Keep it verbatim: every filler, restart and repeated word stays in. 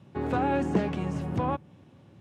Five seconds for